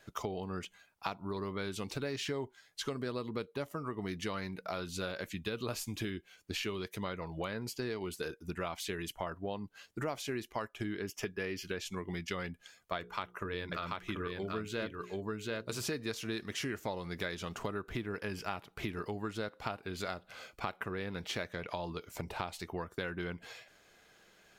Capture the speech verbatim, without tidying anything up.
the co-owners at RotoViz. On today's show, it's going to be a little bit different. We're going to be joined, as uh, if you did listen to the show that came out on Wednesday, it was the, the Draft Series Part one. The Draft Series Part two is today's edition. We're going to be joined by Pat Kerrane and, and Peter Overzet. Overzet. As I said yesterday, make sure you're following the guys on Twitter. Peter is at Peter Overzet. Pat is at Pat Kerrane, and check out all the fantastic work they're doing.